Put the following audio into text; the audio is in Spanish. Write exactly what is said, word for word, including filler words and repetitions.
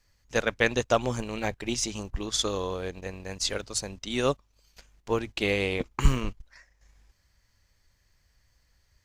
De repente estamos en una crisis incluso en, en- en cierto sentido, porque